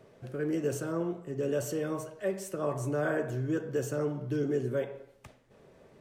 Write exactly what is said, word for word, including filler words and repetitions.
du premier décembre et de la séance extraordinaire du huit décembre deux mille vingt.